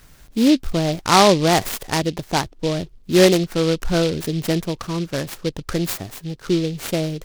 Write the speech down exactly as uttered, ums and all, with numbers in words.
"You play, I'll rest," added the fat boy, yearning for repose and gentle converse with the princess in the cooling shade.